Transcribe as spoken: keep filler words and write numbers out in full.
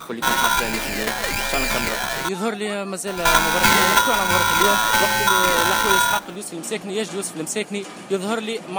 اللي كان حاط ثاني في ان شاء الله نكملوا. يظهر لي مازال مباراه نحكوا على مباراه اليوم وقت اللي الاخويا اسحاق اليوسفي المساكني يجي يوسف المساكني يظهر لي